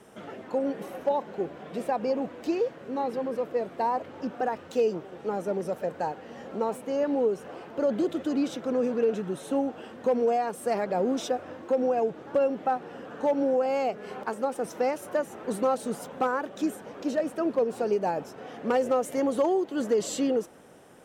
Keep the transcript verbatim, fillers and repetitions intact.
Com foco de saber o que nós vamos ofertar e para quem nós vamos ofertar. Nós temos produto turístico no Rio Grande do Sul, como é a Serra Gaúcha, como é o Pampa, como é as nossas festas, os nossos parques, que já estão consolidados. Mas nós temos outros destinos.